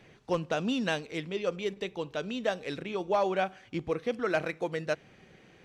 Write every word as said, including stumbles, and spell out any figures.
contaminan el medio ambiente, contaminan el río Guaura y, por ejemplo, las recomendaciones